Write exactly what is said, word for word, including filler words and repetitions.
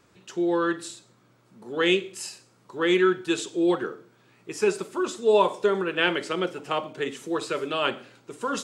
towards great, greater disorder. It says the first law of thermodynamics, I'm at the top of page four seventy-nine, the first